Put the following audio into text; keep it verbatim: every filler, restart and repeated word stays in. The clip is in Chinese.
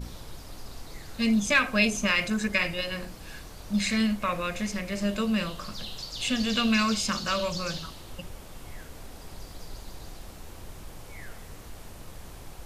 对，你现在回忆起来，就是感觉你生宝宝之前这些都没有考虑，甚至都没有想到过会有这样。